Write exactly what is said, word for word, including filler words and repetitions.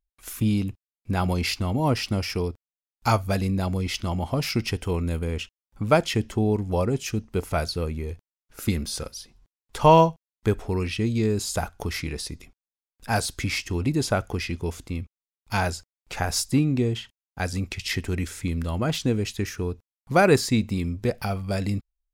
فیلم، نمایشنامه آشنا شد، اولین نمایشنامه هاش رو چطور نوشت و چطور وارد شد به فضای فیلمسازی تا به پروژه سگ‌کشی رسیدیم. از پیش تولید سگ‌کشی گفتیم، از کستینگش، از اینکه چطوری فیلمنامه‌اش نوشته شد و رسیدیم به اولین